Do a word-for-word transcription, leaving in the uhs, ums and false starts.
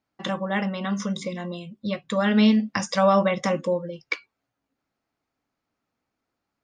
regularment en funcionament i actualment es troba obert al públic.